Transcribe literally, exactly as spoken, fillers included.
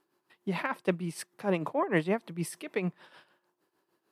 You have to be cutting corners. You have to be skipping